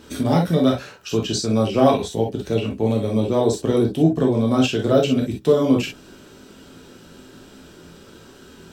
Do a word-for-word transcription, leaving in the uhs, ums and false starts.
naknada, što će se nažalost, opet kažem ponavljam, nažalost preliti upravo na naše građane i to je ono